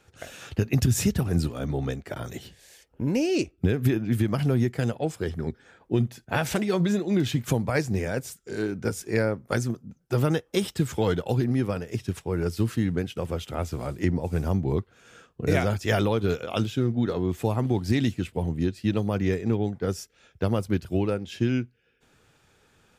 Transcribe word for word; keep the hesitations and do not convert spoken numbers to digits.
Das interessiert doch in so einem Moment gar nicht. Nee. Ne, wir, wir machen doch hier keine Aufrechnung. Und ah, fand ich auch ein bisschen ungeschickt vom Beisenherz, äh, dass er, also da war eine echte Freude, auch in mir war eine echte Freude, dass so viele Menschen auf der Straße waren, eben auch in Hamburg. Und er ja. sagt, ja Leute, alles schön und gut, aber bevor Hamburg selig gesprochen wird, hier nochmal die Erinnerung, dass damals mit Roland Schill